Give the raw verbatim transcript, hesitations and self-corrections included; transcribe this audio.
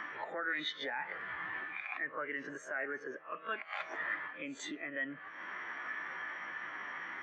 quarter inch jack and plug it into the side where it says output, into, and then